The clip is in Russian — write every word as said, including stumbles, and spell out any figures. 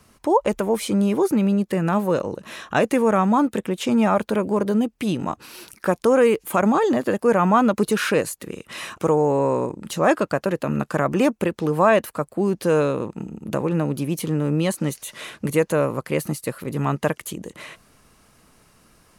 По — это вовсе не его знаменитые новеллы, а это его роман «Приключения Артура Гордона Пима», который формально это такой роман о путешествии про человека, который там на корабле приплывает в какую-то довольно удивительную местность где-то в окрестностях, видимо, Антарктиды.